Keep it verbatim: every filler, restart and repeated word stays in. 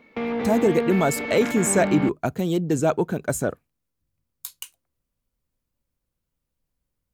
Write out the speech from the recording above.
ta gargaɗi masu aikin sa-ido a kan yadda zaɓukan ƙasar.